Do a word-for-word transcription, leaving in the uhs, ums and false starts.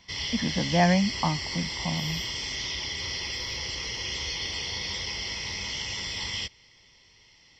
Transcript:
It was a very awkward pause.